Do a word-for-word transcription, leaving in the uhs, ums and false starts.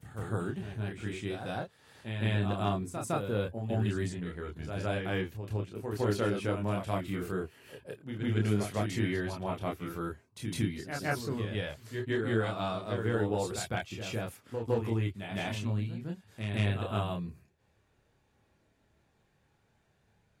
heard, and I appreciate that. And um, it's not, it's not the only reason you're here with me, because I, I've told you before we started the show, I want to talk to you for, we've been, we've been doing this for about two years, and want to talk to you for two, two years. Absolutely. Yeah. yeah. You're, you're a, a very well-respected chef, locally, nationally even. And um,